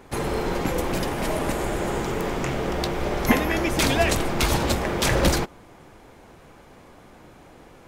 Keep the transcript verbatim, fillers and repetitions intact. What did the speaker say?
Enemy missing left.